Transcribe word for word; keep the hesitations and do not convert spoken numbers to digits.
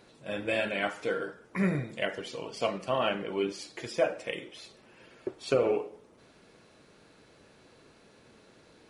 And then after after some time, it was cassette tapes. So